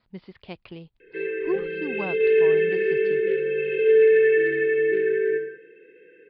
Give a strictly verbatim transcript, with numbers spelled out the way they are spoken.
Missus Keckley, who have you worked for in the city?